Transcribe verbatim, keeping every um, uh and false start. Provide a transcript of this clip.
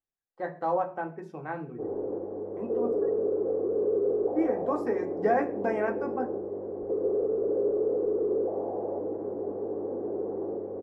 que ha estado bastante sonando ya. Entonces, sí, entonces ya el vallenato es bastante...